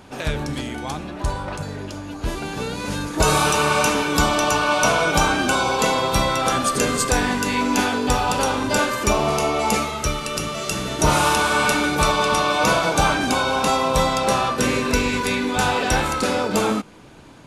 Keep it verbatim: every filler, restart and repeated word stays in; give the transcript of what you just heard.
Have me one more. One more, one more. I'm still standing, I'm not on the floor. One more, one more. I'll be leaving right after one.